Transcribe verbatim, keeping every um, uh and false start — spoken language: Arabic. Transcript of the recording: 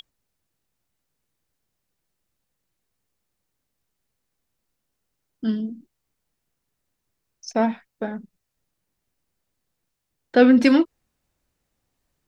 مم. صح فعلا. طب انتي ممكن